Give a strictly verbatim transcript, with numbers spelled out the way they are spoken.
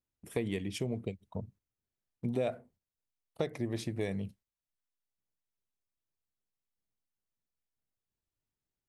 تخيلي شو ممكن تكون. لا، فكري بشي ثاني.